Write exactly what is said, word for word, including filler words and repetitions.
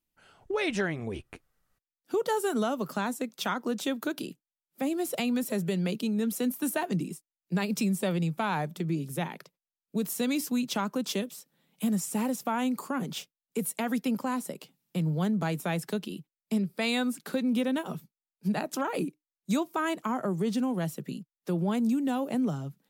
Wagering Week. Who doesn't love a classic chocolate chip cookie? Famous Amos has been making them since the seventies, nineteen seventy-five to be exact. With semi-sweet chocolate chips and a satisfying crunch, it's everything classic in one bite-sized cookie, and fans couldn't get enough. That's right. You'll find our original recipe, the one you know and love,